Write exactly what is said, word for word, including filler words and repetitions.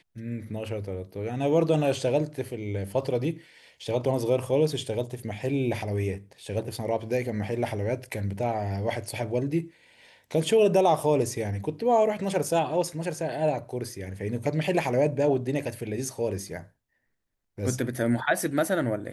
مم، اتناشر تلتاشر. انا برضو انا اشتغلت في الفتره دي، اشتغلت وانا صغير خالص، اشتغلت في محل حلويات. اشتغلت في سنه رابعه ابتدائي، كان محل حلويات كان بتاع واحد صاحب والدي. كان شغل دلع خالص يعني. كنت بقى اروح اتناشر ساعه او اتناشر ساعه قاعد على الكرسي يعني، فاهمني. كانت محل حلويات بقى، والدنيا كانت في اللذيذ خالص يعني. كنت بس بت- محاسب مثلا ولا